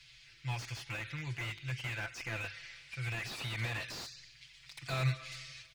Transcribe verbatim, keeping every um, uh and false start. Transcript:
multiple split open we'll be looking at that together for the next few minutes. Um,